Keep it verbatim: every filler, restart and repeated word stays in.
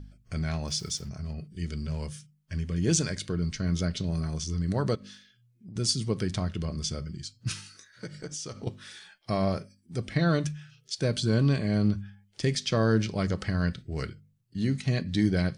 analysis. And I don't even know if anybody is an expert in transactional analysis anymore, but this is what they talked about in the seventies. So uh, the parent steps in and takes charge like a parent would. You can't do that